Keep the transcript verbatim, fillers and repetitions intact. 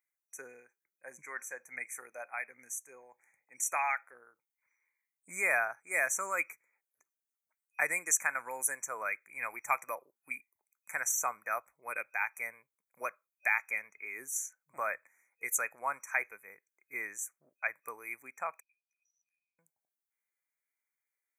to, as George said, to make sure that item is still in stock or... Yeah, yeah, so, like, I think this kind of rolls into, like, you know, we talked about, we kind of summed up what a back-end, what back-end is, but it's, like, one type of it is, I believe we talked